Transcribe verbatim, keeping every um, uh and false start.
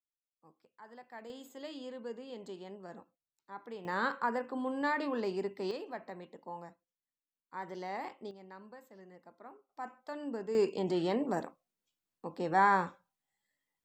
Okay, அதில் கடைசியில் இருபது என்ற எண் வரும். அப்படின்னா அதற்கு முன்னாடி உள்ள இருக்கையை வட்டமிட்டுக்கோங்க. அதில் நீங்கள் நம்பர்ஸ் எழுதினதுக்கப்புறம் பத்தொன்பது என்ற எண் வரும். ஓகேவா?